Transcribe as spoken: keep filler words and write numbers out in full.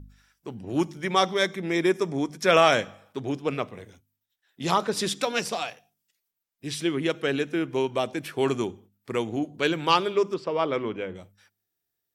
तो भूत दिमाग में है कि मेरे तो भूत चढ़ा है तो भूत बनना पड़ेगा, यहां का सिस्टम ऐसा है। इसलिए भैया पहले तो बातें छोड़ दो, प्रभु पहले मान लो तो सवाल हल हो जाएगा।